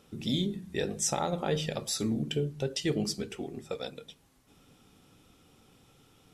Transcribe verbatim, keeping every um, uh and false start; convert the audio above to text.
Für die Archäologie werden zahlreiche absolute Datierungsmethoden verwendet.